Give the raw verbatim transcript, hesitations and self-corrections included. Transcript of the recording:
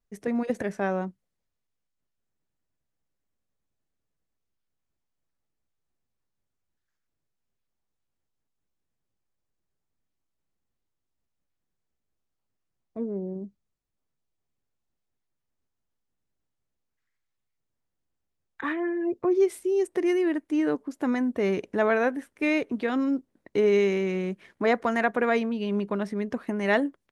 Estoy muy estresada. Uh, Ay, oye, sí, estaría divertido, justamente. La verdad es que yo n- eh, voy a poner a prueba ahí mi, mi conocimiento general,